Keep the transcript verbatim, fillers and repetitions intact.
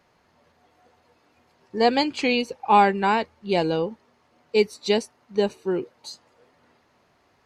Lemon trees are not yellow, it's just the fruit.